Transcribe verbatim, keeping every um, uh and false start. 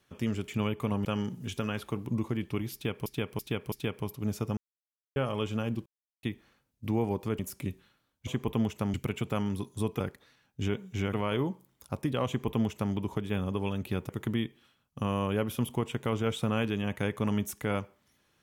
tým, že činou ekonomii tam, že tam najskôr budú chodiť turisti a postia, postia, postia, postupne sa tam ale že nájdu taký dôvod vednický, že potom už tam, prečo tam zotak, že žervajú a tí ďalší potom už tam budú chodiť aj na dovolenky a tak keby, uh, ja by som skôr čakal, že až sa nájde nejaká ekonomická